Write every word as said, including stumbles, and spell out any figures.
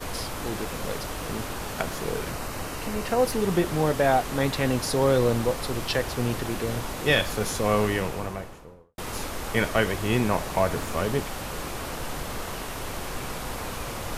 all different ways. Mm, absolutely. Can you tell us a little bit more about maintaining soil and what sort of checks we need to be doing? Yeah, so soil, you want to make sure it's in over here, not hydrophobic.